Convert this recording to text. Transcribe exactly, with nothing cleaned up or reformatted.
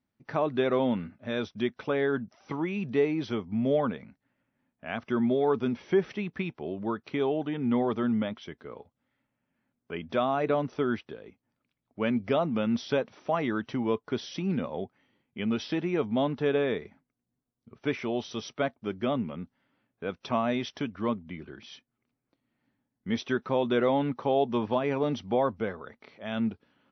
Calderón has declared three days of mourning after more than fifty people were killed in northern Mexico. They died on Thursday when gunmen set fire to a casino in the city of Monterrey. Officials suspect the gunmen have ties to drug dealers. Mister Calderón called the violence barbaric and